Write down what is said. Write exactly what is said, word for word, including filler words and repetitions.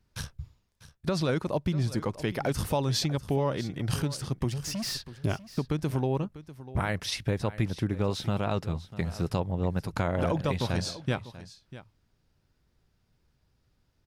Dat is leuk, want Alpine is natuurlijk ook twee keer uitgevallen in Singapore in, in gunstige posities. Ja. Veel punten verloren. Maar in principe heeft Alpine natuurlijk wel een snelle auto. Ik denk dat ze dat allemaal wel met elkaar ja, ook dat nog eens. Ja. Ja.